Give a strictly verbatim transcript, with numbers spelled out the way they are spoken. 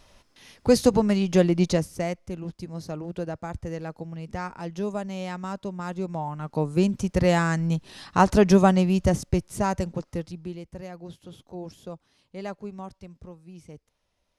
Questo pomeriggio alle diciassette l'ultimo saluto da parte della comunità al giovane e amato Mario Monaco, ventitré anni, altra giovane vita spezzata in quel terribile tre agosto scorso e la cui morte improvvisa e